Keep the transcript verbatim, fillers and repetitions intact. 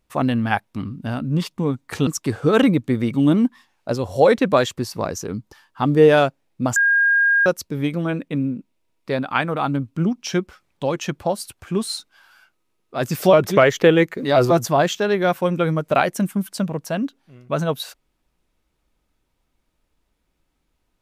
an den Märkten. Ja, nicht nur ganz gehörige Bewegungen, also heute beispielsweise haben wir ja massive Bewegungen in der ein oder anderen Blue-Chip Deutsche Post plus, als sie vorher zweistellig. Ja, also es war zweistellig, ja, vor allem glaube ich mal dreizehn, fünfzehn Prozent. Ich weiß nicht, ob es